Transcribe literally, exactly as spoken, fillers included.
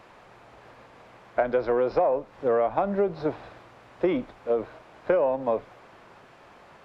And as a result, there are hundreds of feet of film, of